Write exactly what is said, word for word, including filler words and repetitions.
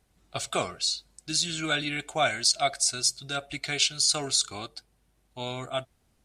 Of course, this usually requires access to the application's source code or other